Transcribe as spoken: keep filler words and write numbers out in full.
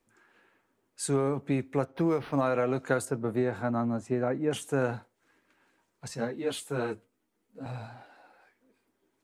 so op die plateau van daai rollercoaster beweeg en dan as jy daai eerste as jy daai eerste uh,